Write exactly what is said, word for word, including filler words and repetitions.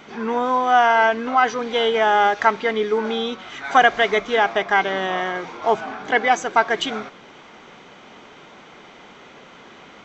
Nu, nu ajung ei campionii lumii fără pregătirea pe care o trebuia să facă cine.